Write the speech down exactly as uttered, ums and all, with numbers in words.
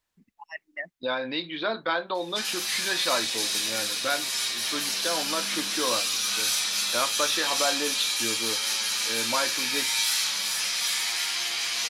Yani ne güzel. Ben de onların çöküşüne şahit oldum yani. Ben çocukken onlar çöküyorlar işte. E hatta şey haberleri çıkıyordu. E, Michael Jackson